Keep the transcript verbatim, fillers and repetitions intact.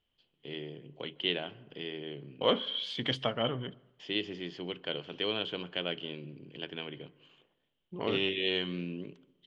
eh, cualquiera. eh, Pues sí que está caro, sí. sí, sí, sí, súper caro. Santiago es una de las ciudades más caras aquí en, en Latinoamérica. Joder. Eh,